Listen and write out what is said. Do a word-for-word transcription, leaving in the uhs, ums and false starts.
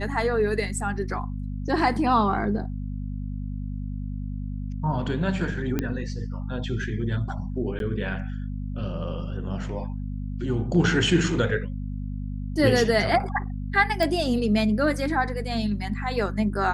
它又有点像这种，就还挺好玩的。哦，对，那确实有点类似这种，那就是有点恐怖，有点呃，怎么说，有故事叙述的这种类对对对，哎，型，是吧？他他那个电影里面，你给我介绍这个电影里面，他有那个